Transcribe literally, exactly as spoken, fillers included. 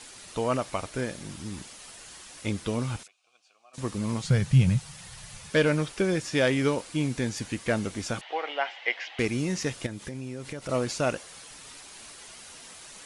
toda la parte, en todos los aspectos del ser humano, porque uno no se detiene. Pero en ustedes se ha ido intensificando, quizás por las experiencias que han tenido que atravesar